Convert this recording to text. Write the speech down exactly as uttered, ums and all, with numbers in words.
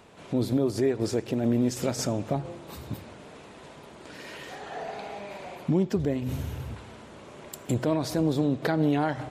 com os meus erros aqui na ministração, tá? Muito bem. Então nós temos um caminhar